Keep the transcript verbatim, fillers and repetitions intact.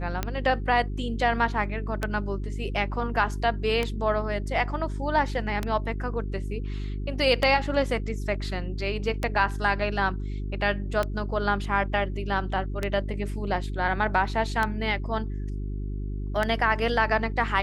গেলাম, মানে এটা প্রায় তিন চার মাস আগের ঘটনা বলতেছি। এখন গাছটা বেশ বড় হয়েছে, এখনো ফুল আসে নাই, আমি অপেক্ষা করতেছি। কিন্তু এটাই আসলে স্যাটিসফ্যাকশন, যে এই যে একটা গাছ লাগাইলাম, এটার যত্ন করলাম, সার টার দিলাম, তারপর এটা থেকে ফুল আসলো। আর আমার বাসার সামনে এখন অনেক আগের লাগানো একটা